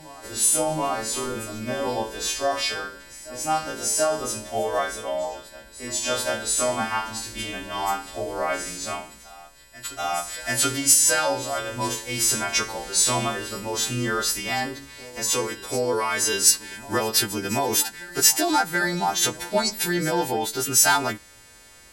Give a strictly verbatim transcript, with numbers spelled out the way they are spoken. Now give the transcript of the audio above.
The stoma is sort of in the middle of this structure. It's not that the cell doesn't polarize at all, it's just that the stoma happens to be in a non-polarizing zone. Uh, and so these cells are the most asymmetrical. The stoma is the most nearest the end, and so it polarizes relatively the most, but still not very much. So zero point three millivolts doesn't sound like